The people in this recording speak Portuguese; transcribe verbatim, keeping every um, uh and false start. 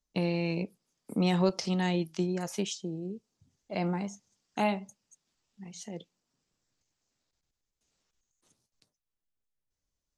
É, minha rotina aí de assistir é mais. É, mais sério.